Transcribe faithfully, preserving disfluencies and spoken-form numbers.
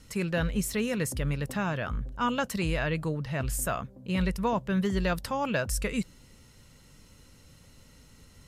till den israeliska militären. Alla tre är i god hälsa. Enligt vapenvileavtalet ska ytterligare